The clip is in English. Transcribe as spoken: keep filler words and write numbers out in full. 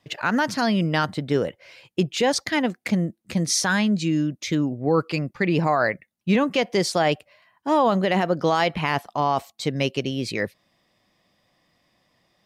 I'm not telling you not to do it. It just kind of con- consigns you to working pretty hard. You don't get this like, oh, I'm going to have a glide path off to make it easier.